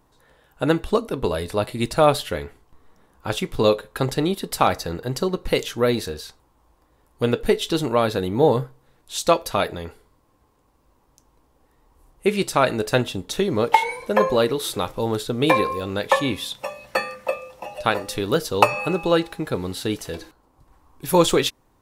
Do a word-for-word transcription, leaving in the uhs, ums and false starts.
and then pluck the blade like a guitar string. As you pluck, continue to tighten until the pitch raises. When the pitch doesn't rise anymore, stop tightening. If you tighten the tension too much, then the blade will snap almost immediately on next use. Tighten too little and the blade can come unseated. Before switching